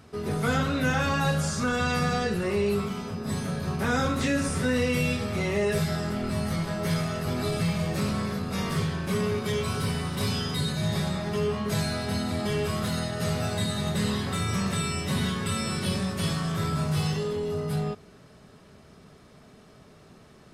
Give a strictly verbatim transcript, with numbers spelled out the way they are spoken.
If I'm not smiling, I'm just thinking.